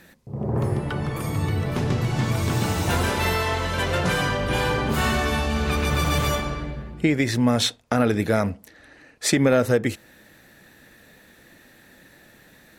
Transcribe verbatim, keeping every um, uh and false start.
Οι ειδήσεις μας αναλυτικά. Σήμερα θα επιχειρήσουμε